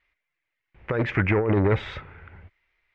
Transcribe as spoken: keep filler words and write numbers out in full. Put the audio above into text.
Thanks for joining us.